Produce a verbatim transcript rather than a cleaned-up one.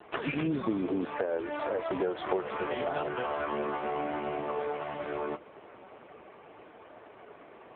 Easy, he says, as he goes towards the sound.